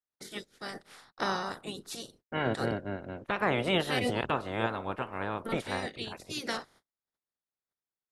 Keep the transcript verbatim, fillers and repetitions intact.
先分呃雨季。嗯嗯嗯嗯，大概雨季是几月到几月呢？我正好要避开避开。雨季的。